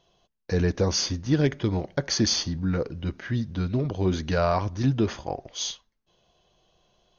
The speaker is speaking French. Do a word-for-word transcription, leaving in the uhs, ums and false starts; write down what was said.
Elle est ainsi directement accessible depuis de nombreuses gares d'Île-de-France.